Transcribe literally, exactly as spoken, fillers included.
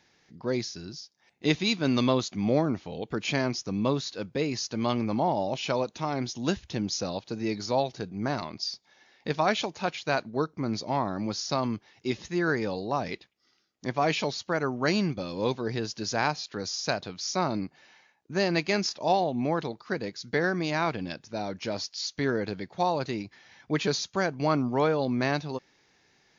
graces; if even the most mournful, perchance the most abased among them all, shall at times lift himself to the exalted mounts; if I shall touch that workman's arm with some ethereal light; if I shall spread a rainbow over his disastrous set of sun; then, against all mortal critics, bear me out in it, thou just spirit of equality, which hast spread one royal mantle